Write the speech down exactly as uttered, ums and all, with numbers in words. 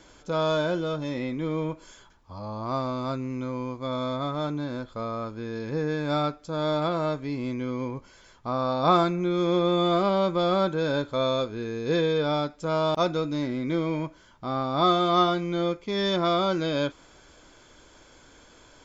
Eloheinu Anu Vanecha Ve'ata Avinu Anu Avadecha Ve'ata Adonenu Anu Kehalef